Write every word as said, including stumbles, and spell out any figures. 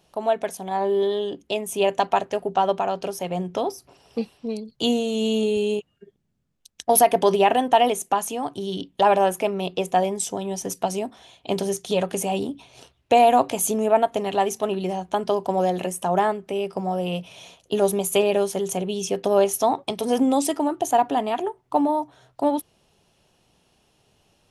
como el personal en cierta parte ocupado para otros eventos. Ujú. Y, o sea, que podía rentar el espacio y la verdad es que me está de ensueño ese espacio, entonces quiero que sea ahí, pero que sí no iban a tener la disponibilidad tanto como del restaurante, como de los meseros, el servicio, todo esto. Entonces no sé cómo empezar a planearlo, cómo, cómo